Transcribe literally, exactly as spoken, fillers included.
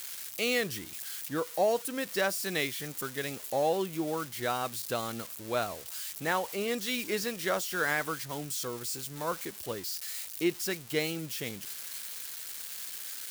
Angie, your ultimate destination for getting all your jobs done well. Now, Angie isn't just your average home services marketplace. It's a game changer.